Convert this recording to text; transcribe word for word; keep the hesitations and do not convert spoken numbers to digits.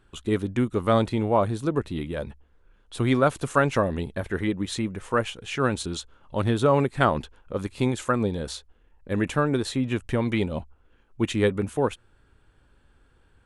gave the Duke of Valentinois his liberty again, so he left the French army after he had received fresh assurances on his own account of the king's friendliness, and returned to the siege of Piombino, which he had been forced